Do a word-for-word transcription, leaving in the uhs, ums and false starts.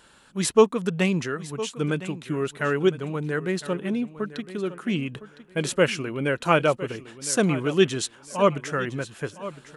We spoke of the danger which the mental cures carry with them when they're based on any particular creed, and especially when they're tied up with a semi-religious, arbitrary metaphysics.